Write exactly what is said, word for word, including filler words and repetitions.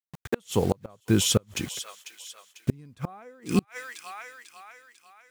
epistle about this subject. The entire